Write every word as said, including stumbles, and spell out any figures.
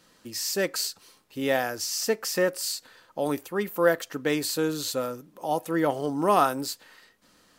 He's six. He has six hits, only three for extra bases, uh, all three are home runs.